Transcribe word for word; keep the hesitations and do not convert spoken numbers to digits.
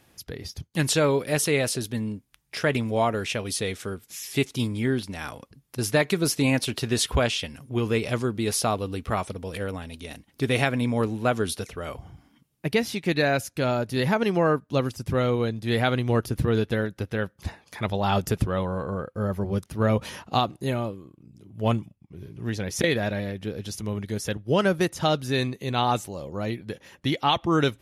based. And so S A S has been treading water, shall we say, for fifteen years now. Does that give us the answer to this question? Will they ever be a solidly profitable airline again? Do they have any more levers to throw? I guess you could ask, uh, do they have any more levers to throw, and do they have any more to throw that they're that they're kind of allowed to throw or, or, or ever would throw? Um, you know, one reason I say that, I, I just a moment ago said one of its hubs in, in Oslo, right? The, the operative